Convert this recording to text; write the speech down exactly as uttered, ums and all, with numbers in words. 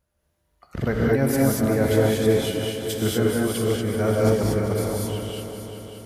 Reconhece materiais de escrever suas possibilidades e limitações.